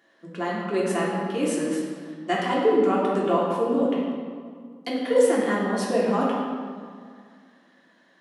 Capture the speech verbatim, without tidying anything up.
planned to examine cases that had been brought to the dock for note, and Chris and Amos were not